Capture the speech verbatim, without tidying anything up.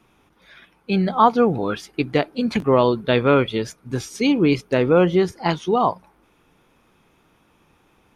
In other words, if the integral diverges, the series diverges as well.